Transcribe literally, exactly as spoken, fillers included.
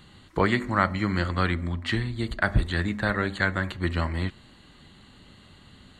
با یک مربی و مقداری بودجه یک اپ جدید طراحی کردن که به جامعه